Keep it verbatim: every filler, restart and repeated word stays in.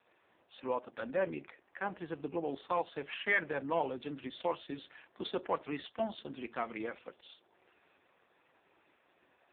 Throughout the pandemic, countries of the Global South have shared their knowledge and resources to support response and recovery efforts.